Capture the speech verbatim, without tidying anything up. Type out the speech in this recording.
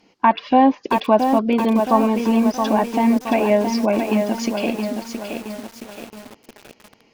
At first, it was forbidden for Muslims to attend prayers while intoxicated.